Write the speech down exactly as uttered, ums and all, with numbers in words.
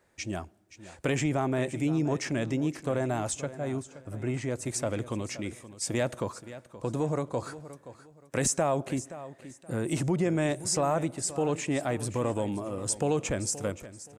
Prežívame výnimočné dni, ktoré nás čakajú v blížiacich sa veľkonočných sviatkoch. Po dvoch rokoch prestávky ich budeme sláviť spoločne aj v zborovom spoločenstve.